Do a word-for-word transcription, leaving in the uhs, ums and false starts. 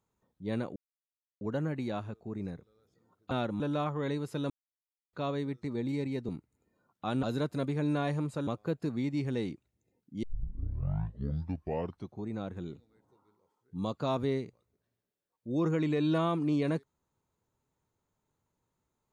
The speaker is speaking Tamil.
என உடனடியாக கூறினர். ஸல்லல்லாஹு அலைஹி வஸல்லம் மக்காவை விட்டு வெளியேறியதும் அன் ஹஜ்ரத் நபிகள் நாயகம் மக்கத்து வீதிகளை பார்த்து கூறினார்கள், மக்காவே, ஊர்களிலெல்லாம் நீ எனக்கு